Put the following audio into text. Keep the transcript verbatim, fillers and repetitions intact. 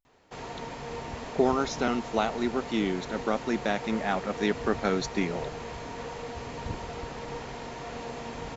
Cornerstone flatly refused, abruptly backing out of the proposed deal.